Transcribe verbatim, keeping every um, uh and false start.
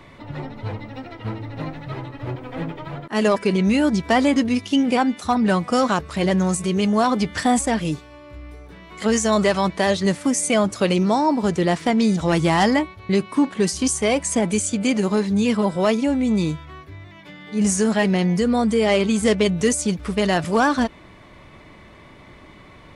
Alors que les murs du palais de Buckingham tremblent encore après l'annonce des mémoires du prince Harry, creusant davantage le fossé entre les membres de la famille royale, le couple Sussex a décidé de revenir au Royaume-Uni. Ils auraient même demandé à Elisabeth deux s'ils pouvaient la voir.